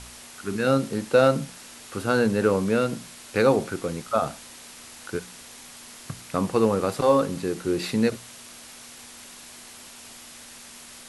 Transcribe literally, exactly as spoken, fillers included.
그러면 일단 부산에 내려오면 배가 고플 거니까 그 남포동을 가서 이제 그 시내